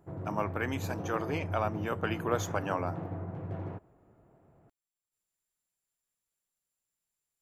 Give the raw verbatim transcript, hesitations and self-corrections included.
amb el Premi Sant Jordi a la millor pel·lícula espanyola.